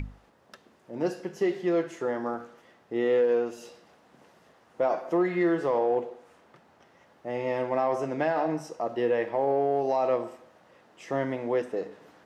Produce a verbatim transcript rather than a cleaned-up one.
And this particular trimmer is about three years old. And when I was in the mountains, I did a whole lot of trimming with it.